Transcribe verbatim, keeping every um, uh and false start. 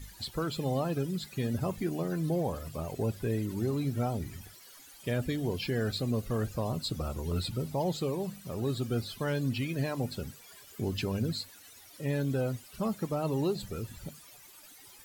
These personal items can help you learn more about what they really valued. Kathy will share some of her thoughts about Elizabeth. Also, Elizabeth's friend Jean Hamilton will join us and uh, talk about Elizabeth